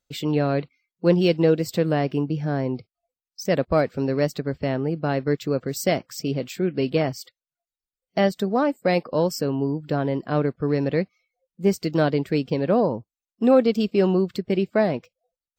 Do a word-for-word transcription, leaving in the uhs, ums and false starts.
yard when he had noticed her lagging behind. Set apart from the rest of her family by virtue of her sex, he had shrewdly guessed. As to why Frank also moved on an outer perimeter, this did not intrigue him at all, nor did he feel moved to pity Frank.